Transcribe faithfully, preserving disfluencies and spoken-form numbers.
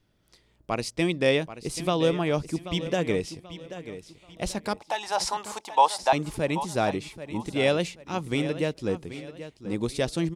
Para se ter uma ideia, esse valor é maior que o P I B da Grécia. Essa capitalização do futebol se dá em diferentes áreas, entre elas a venda de atletas, negociações